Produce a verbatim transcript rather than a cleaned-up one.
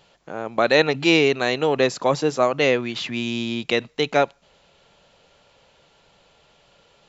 uh, but then again I know there's courses out there which we can take up